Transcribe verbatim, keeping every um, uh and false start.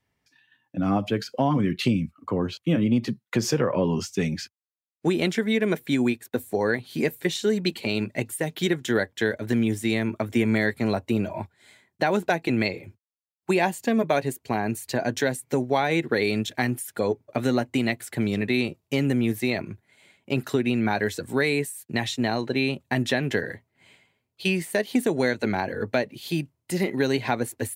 and objects, along with your team, of course. You know, you need to consider all those things. We interviewed him a few weeks before he officially became executive director of the Museum of the American Latino. That was back in May. We asked him about his plans to address the wide range and scope of the Latinx community in the museum, including matters of race, nationality, and gender. He said he's aware of the matter, but he didn't really have a specific